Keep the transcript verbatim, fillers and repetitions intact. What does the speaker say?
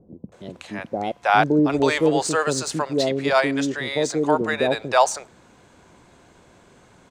You can't beat that. Unbelievable, Unbelievable services from T P I Industries Incorporated in Delson,